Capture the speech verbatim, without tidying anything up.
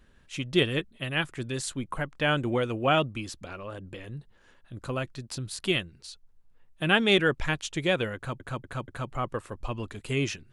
She did it, and after this we crept down to where the wild beast battle had been, and collected some skins. And I made her patch together a cup, cup, cup, cup proper for public occasion.